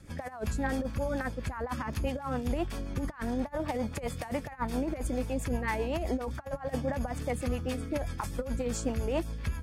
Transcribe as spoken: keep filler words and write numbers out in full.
ఇక్కడ వచ్చినందుకు నాకు చాలా హ్యాపీగా ఉంది. ఇంకా అందరూ హెల్ప్ చేస్తారు. ఇక్కడ అన్ని ఫెసిలిటీస్ ఉన్నాయి. లోకల్ వాళ్ళకు కూడా బస్ ఫెసిలిటీస్ అప్రూవ్ చేసింది.